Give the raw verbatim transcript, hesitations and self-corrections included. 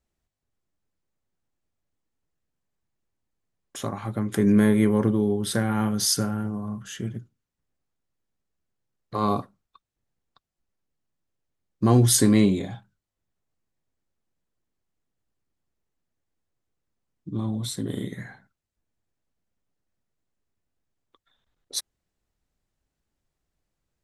بصراحة كان في دماغي برضو ساعة، بس معرفش ليه. اه، موسمية. موسمية.